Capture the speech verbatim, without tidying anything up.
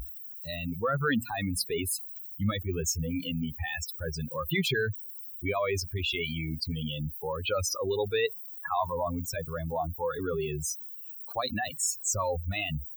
And wherever in time and space you might be listening in the past, present, or future, we always appreciate you tuning in for just a little bit, however long we decide to ramble on for. It really is quite nice. So, man,